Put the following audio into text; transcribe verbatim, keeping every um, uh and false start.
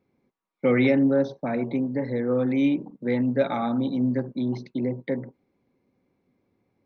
Florian was fighting the heroically when the army in the east elected